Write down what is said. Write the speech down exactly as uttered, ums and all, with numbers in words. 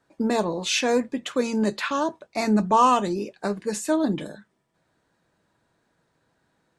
Metal showed between the top and the body of the cylinder.